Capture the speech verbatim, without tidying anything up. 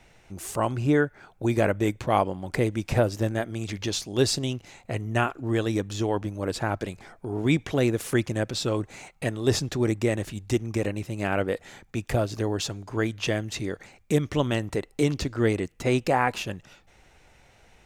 from here, we got a big problem, okay? Because then that means you're just listening and not really absorbing what is happening. Replay the freaking episode and listen to it again if you didn't get anything out of it, because there were some great gems here. Implement it, integrate it, take action.